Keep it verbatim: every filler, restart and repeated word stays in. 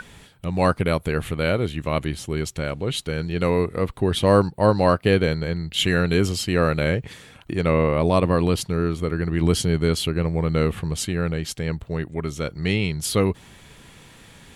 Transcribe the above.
a market out there for that, as you've obviously established. And, you know, of course, our our market, and, and Sharon is a C R N A. You know, a lot of our listeners that are going to be listening to this are going to want to know from a C R N A standpoint, what does that mean? So